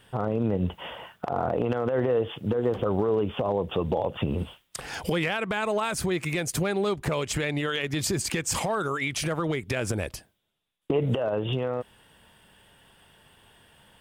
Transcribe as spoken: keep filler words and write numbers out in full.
time, and uh, you know they're just they're just a really solid football team. Well, you had a battle last week against Twin Loup, Coach, and you're, it just gets harder each and every week, doesn't it? It does, you know.